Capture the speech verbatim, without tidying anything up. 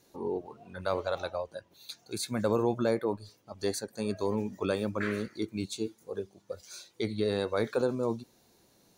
वो डंडा वगैरह लगा होता है। तो इसी में डबल रोप लाइट होगी। आप देख सकते हैं ये दोनों गोलाइयाँ बनी हुई हैं, एक नीचे और एक ऊपर। एक ये वाइट कलर में होगी